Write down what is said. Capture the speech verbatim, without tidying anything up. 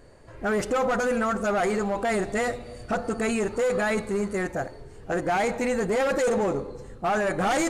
ನಾವು ಎಷ್ಟೋ ಪಟದಲ್ಲಿ ನೋಡ್ತೇವೆ, ಐದು ಮುಖ ಇರುತ್ತೆ, ಹತ್ತು ಕೈ ಇರುತ್ತೆ, ಗಾಯತ್ರಿ ಅಂತ ಹೇಳ್ತಾರೆ. ಅದು ಗಾಯತ್ರಿದ ದೇವತೆ ಇರ್ಬೋದು, ಆದರೆ ಗಾಯತ್ರಿ